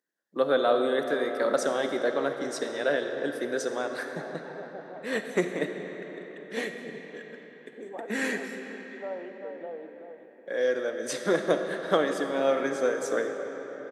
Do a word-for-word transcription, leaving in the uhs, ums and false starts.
Los del audio este de que ahora se van a quitar con las quinceañeras el, el fin de semana. Verdad, a mí sí me da, a mí sí me da risa eso ahí.